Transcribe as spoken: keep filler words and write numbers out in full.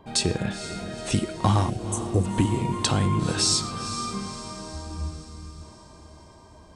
The art of being timeless.